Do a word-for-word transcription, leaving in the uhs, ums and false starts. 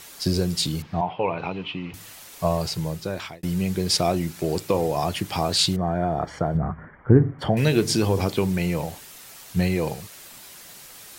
直升机，然后后来他就去呃什么在海里面跟鲨鱼搏斗啊，去爬喜马拉雅山啊。可是从那个之后，他就没有没有